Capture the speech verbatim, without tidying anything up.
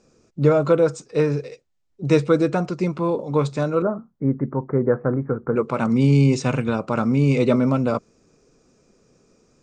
Yo me acuerdo, es- es- después de tanto tiempo gosteándola y tipo que ella se alisó el pelo para mí, se arreglaba para mí, ella me mandaba